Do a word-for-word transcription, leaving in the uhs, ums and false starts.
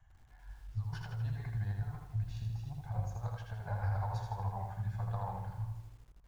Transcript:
So stabile Gewebe wie Chitinpanzer stellen eine Herausforderung für die Verdauung dar.